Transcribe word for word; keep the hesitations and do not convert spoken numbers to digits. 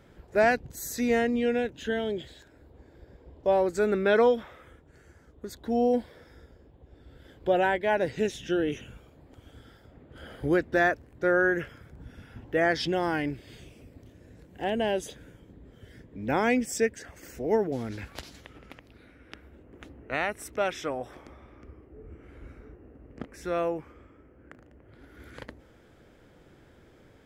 That C N unit trailing while it's in the middle was cool, but I got a history with that third dash nine, N S nine six four one. That's special. So